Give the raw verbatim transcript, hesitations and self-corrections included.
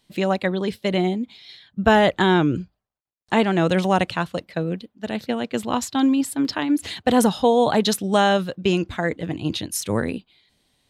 I feel like I really fit in. But um, I don't know. There's a lot of Catholic code that I feel like is lost on me sometimes. But as a whole, I just love being part of an ancient story.